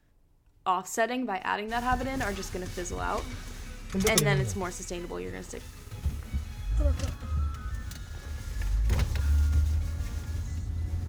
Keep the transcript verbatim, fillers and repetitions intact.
offsetting by adding that habit in are just going to fizzle out. And then it's more sustainable. You're going to stick.